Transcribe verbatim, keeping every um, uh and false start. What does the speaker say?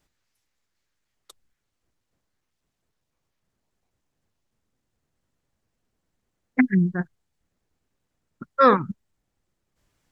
嗯的，嗯